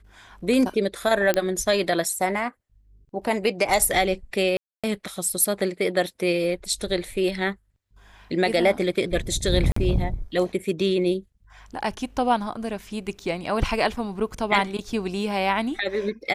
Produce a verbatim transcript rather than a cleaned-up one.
بنتي متخرجة من صيدلة السنة، وكان بدي أسألك ايه التخصصات اللي تقدر ت- تشتغل فيها، ايه المجالات ده؟ اللي تقدر تشتغل فيها لو تفيديني. لا اكيد طبعا هقدر افيدك. يعني اول حاجه الف مبروك طبعا أنا ليكي وليها يعني. حبيبة